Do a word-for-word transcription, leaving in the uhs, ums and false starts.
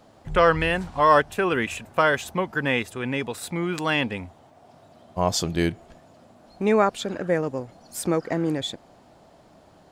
Our men, our artillery should fire smoke grenades to enable smooth landing. Awesome, dude. New option available. Smoke ammunition.